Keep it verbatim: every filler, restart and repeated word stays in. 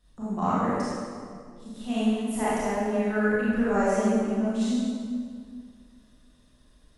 Oh, Margaret. He came and sat down near her, improvising with emotion.